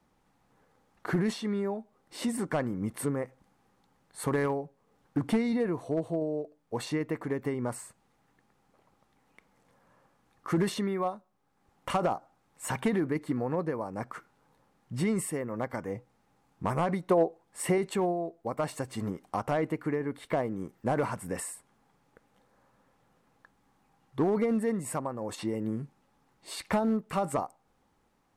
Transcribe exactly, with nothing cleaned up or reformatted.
苦しみを静かに見つめ、それを受け入れる方法を教えてくれています。苦しみはただ避けるべきものではなく、人生の中で学びと成長を私たちに与えてくれる機会になるはずです。道元禅師様の教えに、士官多座